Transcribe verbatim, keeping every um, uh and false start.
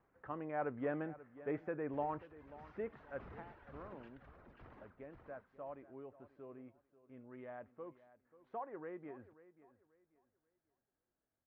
coming out of Yemen. They said they launched six attack drones against that Saudi oil facility in Riyadh. Folks, Saudi Arabia is